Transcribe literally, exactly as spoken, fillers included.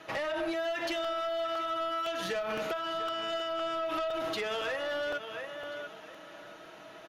Em nhớ chưa rằng ta vẫn chờ em.